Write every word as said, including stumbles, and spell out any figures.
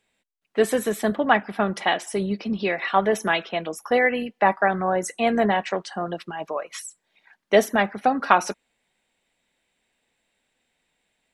This is a simple microphone test so you can hear how this mic handles clarity, background noise, and the natural tone of my voice. This microphone costs